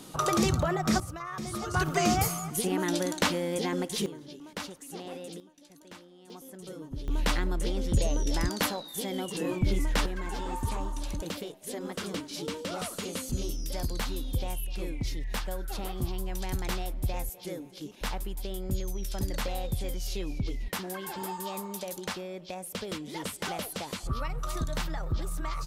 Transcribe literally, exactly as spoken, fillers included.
Damn, I look good, I'm a cutie. Chicks mad at me cause they man want some booty. I'm a Benji babe, I don't talk to no groupies. Where my jeans tight, they fit to my Gucci. Yes, it's me, double G, that's Gucci. Gold chain hanging around my neck, that's Dookie. Everything new, we from the bag to the shoe. We muy bien, very good, that's bougie. Let's go. Run to the flow, we smash